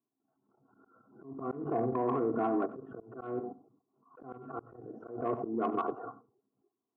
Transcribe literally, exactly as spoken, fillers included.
老闆請我去帶維積水街間餐廳嚟西多士飲奶茶